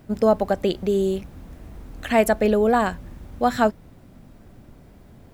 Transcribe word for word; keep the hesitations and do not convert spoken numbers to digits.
ตัวปกติดีใครจะไปรู้ล่ะว่าเขา